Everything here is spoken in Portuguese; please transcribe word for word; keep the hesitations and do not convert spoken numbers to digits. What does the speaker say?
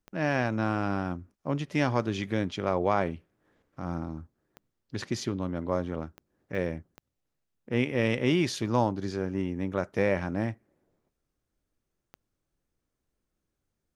É, na. Onde tem a roda gigante lá, o Y. Ah, eu esqueci o nome agora de lá. É, é, é, é isso, em Londres, ali, na Inglaterra, né?